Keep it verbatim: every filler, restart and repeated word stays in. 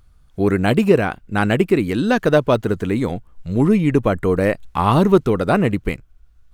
ஒரு நடிகரா நான் நடிக்கிற எல்லா கதாபாத்திரத்துலயும் முழு ஈடுபாட்டோட, ஆர்வத்தோட தான் நடிப்பேன்.